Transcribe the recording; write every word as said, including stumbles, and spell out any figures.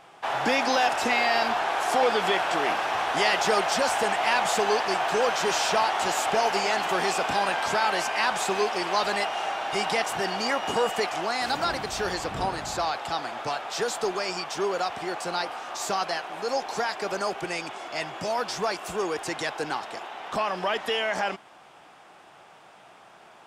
Big left hand for the victory. Yeah, Joe, just an absolutely gorgeous shot to spell the end for his opponent. Crowd is absolutely loving it. He gets the near-perfect land. I'm not even sure his opponent saw it coming, but just the way he drew it up here tonight, saw that little crack of an opening and barged right through it to get the knockout. Caught him right there, had him